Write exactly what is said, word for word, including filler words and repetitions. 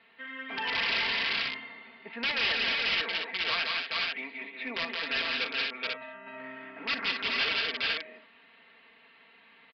It's an area that still is too often overlooked. And one of these